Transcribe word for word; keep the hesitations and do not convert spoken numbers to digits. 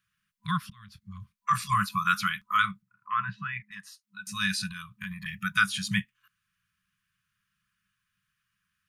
Or Florence Poe. Or Florence Poe, that's right. I, honestly, it's it's Léa Seydoux any day, but that's just me.